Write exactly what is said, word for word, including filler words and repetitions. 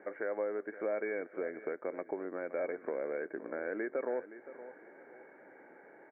Passager var över till Sverige en sväng så jag kan komma med därifrån, jag vet inte, men det är lite råst.